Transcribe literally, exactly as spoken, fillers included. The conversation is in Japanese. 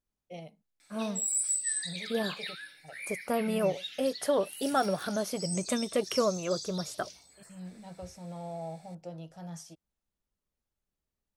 で、ああ、ぜいや、ひ見てください。絶対見よう。うん。え、超、今の話でめちゃめちゃ興味湧きました。うん、なんかその、本当に悲しい